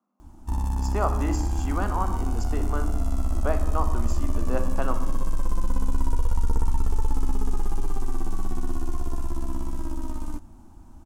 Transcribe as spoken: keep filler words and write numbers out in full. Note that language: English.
Instead of this, she went on in the statement to beg not to receive the death penalty.